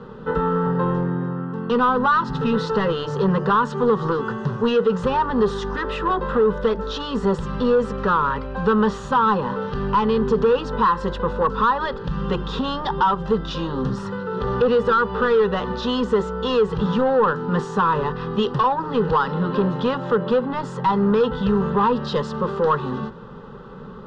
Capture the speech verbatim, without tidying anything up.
In our last few studies in the Gospel of Luke, we have examined the scriptural proof that Jesus is God, the Messiah, and in today's passage before Pilate, the King of the Jews. It is our prayer that Jesus is your Messiah, the only one who can give forgiveness and make you righteous before him.